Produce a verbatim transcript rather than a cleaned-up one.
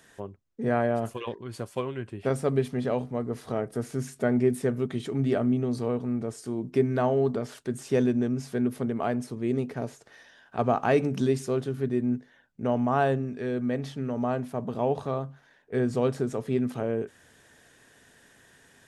Ja, ja. Ist ja voll, ist ja voll unnötig. Das habe ich mich auch mal gefragt. Das ist, dann geht es ja wirklich um die Aminosäuren, dass du genau das Spezielle nimmst, wenn du von dem einen zu wenig hast. Aber eigentlich sollte für den normalen äh, Menschen, normalen Verbraucher, äh, sollte es auf jeden Fall